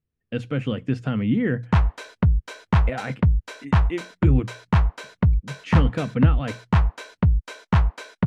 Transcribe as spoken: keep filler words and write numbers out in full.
especially like this time of year, yeah, I, it, it would chunk up, but not like